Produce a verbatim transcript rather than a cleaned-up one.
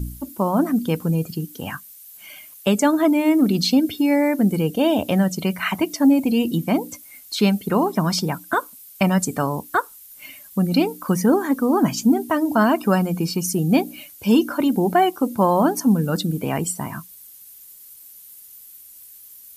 쿠폰 함께 보내드릴게요. 애정하는 우리 지엠피어 분들에게 에너지를 가득 전해드릴 이벤트 지엠피로 영어 실력 업, 에너지도 업! 오늘은 고소하고 맛있는 빵과 교환해 드실 수 있는 베이커리 모바일 쿠폰 선물로 준비되어 있어요.